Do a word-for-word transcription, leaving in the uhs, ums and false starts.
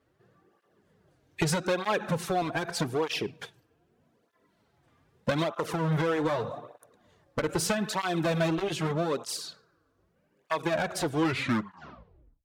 is that they might perform acts of worship. They might perform very well, but at the same time they may lose rewards of their acts of worship.